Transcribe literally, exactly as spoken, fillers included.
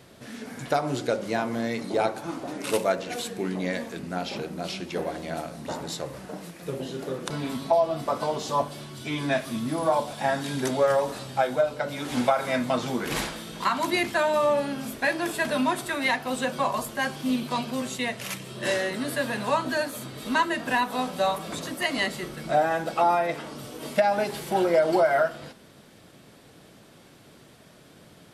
I tam uzgadniamy, jak prowadzić wspólnie nasze, nasze działania biznesowe. In Poland, but also in Europe and in the world, I welcome you in Warmia and Mazury. A mówię to z pełną świadomością, jako że po ostatnim konkursie New Seven Wonders mamy prawo do szczycenia się tym. And I tell it fully aware